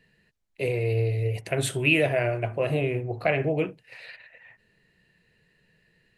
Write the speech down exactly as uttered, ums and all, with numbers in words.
Eh, están subidas, a- las podés eh, buscar en Google.